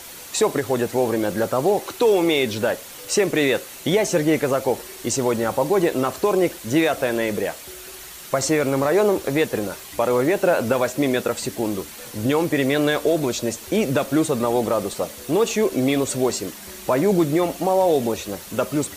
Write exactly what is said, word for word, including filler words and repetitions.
Все приходит вовремя для того, кто умеет ждать. Всем привет, я Сергей Казаков, и сегодня о погоде на вторник, девятое ноября. По северным районам ветрено, порывы ветра до восьми метров в секунду. Днем переменная облачность и до плюс одного градуса, ночью минус восемь. По югу днем малооблачно, до плюс